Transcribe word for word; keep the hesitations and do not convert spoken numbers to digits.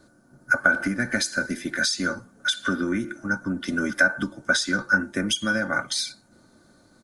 A partir d'aquesta edificació es produí una continuïtat d'ocupació en temps medievals.